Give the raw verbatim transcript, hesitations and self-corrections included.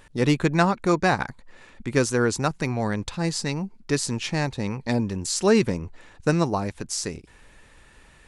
Yet he could not go back, because there is nothing more enticing, disenchanting, and enslaving than the life at sea.